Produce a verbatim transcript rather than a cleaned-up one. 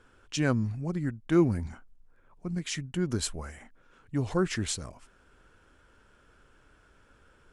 Jim, what are you doing? What makes you do this way? You'll hurt yourself.